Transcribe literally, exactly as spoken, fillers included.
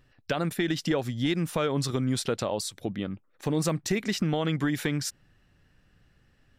Dann empfehle ich dir auf jeden Fall, unsere Newsletter auszuprobieren. Von unserem täglichen Morning Briefings